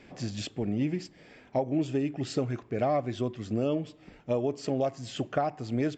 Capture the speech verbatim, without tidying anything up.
disponíveis. Alguns veículos são recuperáveis, outros não, outros são lotes de sucatas mesmo.